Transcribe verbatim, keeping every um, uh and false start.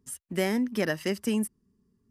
Then get a fifteen